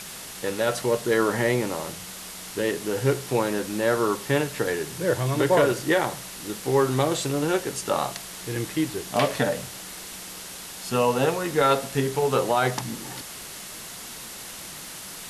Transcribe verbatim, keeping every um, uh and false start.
and that's what they were hanging on. They, the hook point had never penetrated. They're hung on the bar. Because, yeah, the forward motion of the hook had stopped. It impedes it. Okay. So then we got the people that like